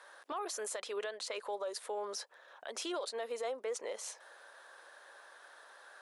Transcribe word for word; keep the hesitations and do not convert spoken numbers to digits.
Morrison said he would undertake all those forms, and he ought to know his own business.